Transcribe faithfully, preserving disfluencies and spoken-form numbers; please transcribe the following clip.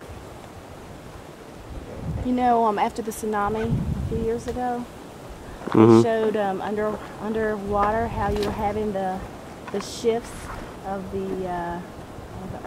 You know, um, after the tsunami a few years ago, mm-hmm. it showed um, under underwater how you were having the the shifts of the. Uh,